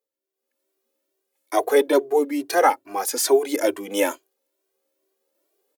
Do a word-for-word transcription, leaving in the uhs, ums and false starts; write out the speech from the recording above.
Akwai dabbobi tara masu sauri a duniya.